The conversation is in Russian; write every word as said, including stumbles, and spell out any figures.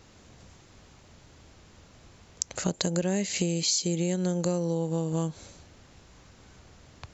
фотографии сиреноголового